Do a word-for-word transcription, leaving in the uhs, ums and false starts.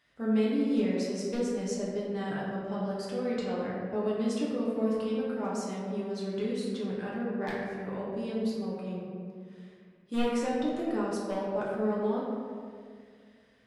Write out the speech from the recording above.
For many years, his business had been that of a public storyteller, but when Mister Goforth came across him, he was reduced to an utter wreck through opium smoking. He accepted the gospel, but for a long